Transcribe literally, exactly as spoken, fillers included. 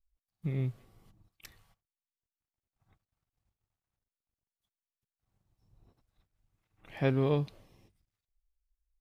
مم. حلو اه.